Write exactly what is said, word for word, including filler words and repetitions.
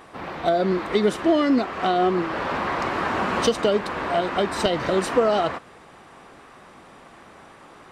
Um, he was born um, just out, uh, outside Hillsborough.